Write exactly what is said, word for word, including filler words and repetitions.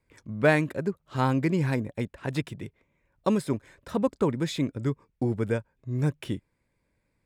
Bank ꯑꯗꯨ ꯍꯥꯡꯒꯅꯤ ꯍꯥꯏꯅ ꯑꯩ ꯊꯥꯖꯈꯤꯗꯦ, ꯑꯃꯁꯨꯡ ꯊꯕꯛ ꯇꯧꯔꯤꯕꯁꯤꯡ ꯑꯗꯨ ꯎꯕꯗ ꯉꯛꯈꯤ꯫